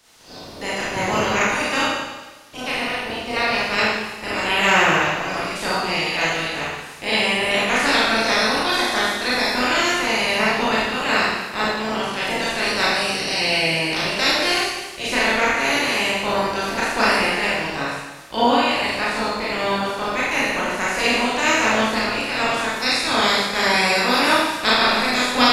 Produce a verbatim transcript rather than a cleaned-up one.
determinemos lo gratuito, y que te permite viajar de manera, como he dicho, eh, gratuita. Eh, en el caso de la provincia de Burgos, estas trece zonas eh, dan cobertura a unos trescientos treinta mil eh, habitantes y se reparten eh, con doscientas cuarenta y tres rutas. Hoy, en el caso que nos compete, por estas seis rutas, damos servicio, damos acceso a este bono a cuatrocientos cuatro